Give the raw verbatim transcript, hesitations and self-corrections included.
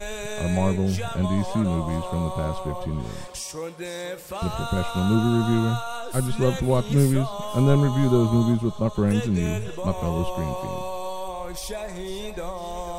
are Marvel and D C movies from the past fifteen years. As a professional movie reviewer, I just love to watch movies and then review those movies with my friends and you, my fellow screen fiends.